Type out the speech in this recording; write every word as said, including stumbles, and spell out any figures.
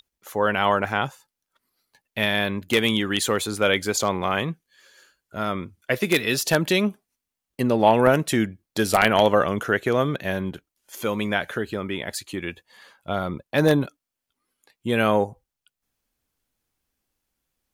for an hour and a half and giving you resources that exist online. Um, I think it is tempting in the long run to design all of our own curriculum and filming that curriculum being executed. Um, and then, you know,